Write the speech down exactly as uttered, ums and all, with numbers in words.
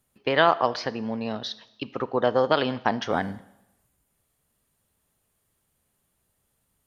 Pere el Cerimoniós i procurador de l'infant Joan.